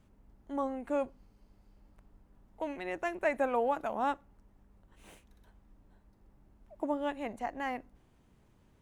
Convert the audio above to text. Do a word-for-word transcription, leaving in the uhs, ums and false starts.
มึงคือกูไม่ได้ตั้งใจจะรู้อะแต่ว่ากูบังเอิญเห็นแชทนาย